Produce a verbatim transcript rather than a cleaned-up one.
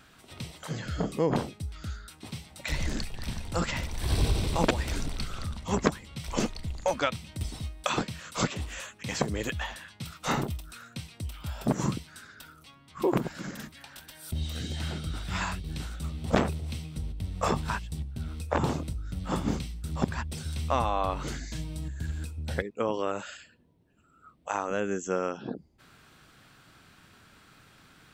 Oh. Okay. Okay. Oh boy. Oh boy. Oh, oh god. Oh, okay. I guess we made it. Whew. Oh god. Oh, oh, oh god. Oh. Alright, well, uh, wow, that is, uh,